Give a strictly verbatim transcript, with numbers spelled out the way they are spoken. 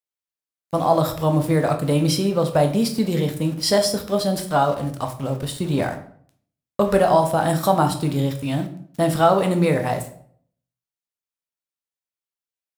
Van alle gepromoveerde academici was bij die studierichting zestig procent vrouw in het afgelopen studiejaar. Ook bij de alfa- en gamma-studierichtingen zijn vrouwen in de meerderheid.